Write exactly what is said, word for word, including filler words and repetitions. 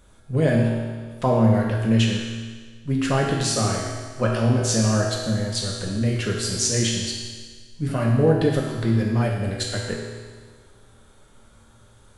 When, following our definition, we try to decide what elements in our experience are of the nature of sensations, we find more difficulty than might have been expected.